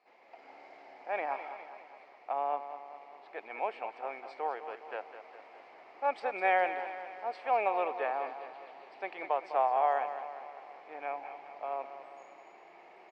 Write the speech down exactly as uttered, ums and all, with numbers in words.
Anyhow, uh, it's getting emotional telling the story, but uh, I'm sitting there and I was feeling a little down. I was thinking about Sahar and, you know, um,